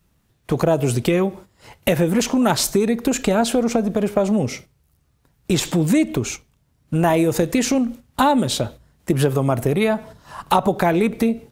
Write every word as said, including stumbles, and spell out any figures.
του κράτους δικαίου εφευρίσκουν αστήρικτους και άσφαιρους αντιπερισπασμούς. Η σπουδή τους να υιοθετήσουν άμεσα την ψευδομαρτυρία αποκαλύπτει